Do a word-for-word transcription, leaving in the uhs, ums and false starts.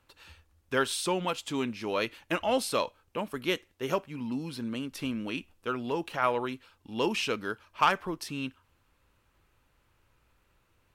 There's so much to enjoy. And also, don't forget, they help you lose and maintain weight. They're low calorie, low sugar, high protein,